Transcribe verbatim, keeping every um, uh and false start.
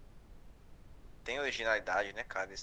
tem originalidade, né, cara? Eles